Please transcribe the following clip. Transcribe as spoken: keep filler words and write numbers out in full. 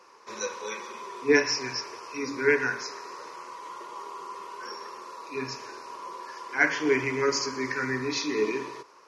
Is that poetry? Yes, yes. He's very nice. Yes. Actually, he wants to become initiated.